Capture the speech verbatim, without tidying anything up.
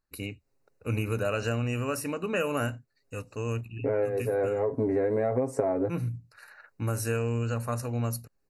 que o nível dela já é um nível acima do meu, né? Eu tô aqui, tô É, já é, tentando. algo- já é meio avançada. Mas eu já faço algumas